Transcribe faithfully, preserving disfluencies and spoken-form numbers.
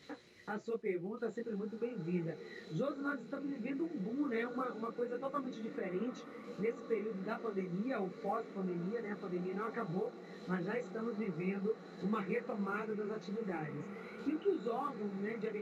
A sua pergunta é sempre muito bem-vinda. Josi, nós estamos vivendo um boom, né? uma, uma coisa totalmente diferente nesse período da pandemia, ou pós-pandemia, né? A pandemia não acabou, mas já estamos vivendo uma retomada das atividades. E o que os órgãos, né, de